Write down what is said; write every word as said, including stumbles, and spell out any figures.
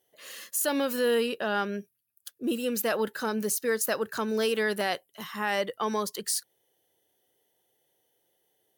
some of the um, mediums that would come, the spirits that would come later that had almost ex-